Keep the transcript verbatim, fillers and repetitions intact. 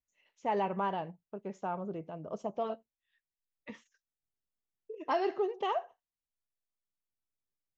se alarmaran porque estábamos gritando. O sea, todo... A ver, cuenta.